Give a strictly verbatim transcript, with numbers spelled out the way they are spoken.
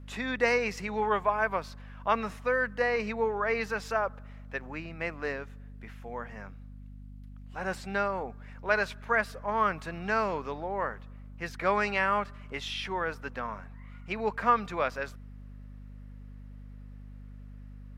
Two days he will revive us. On the third day he will raise us up, that we may live before him. Let us know, let us press on to know the Lord. His going out is sure as the dawn. He will come to us as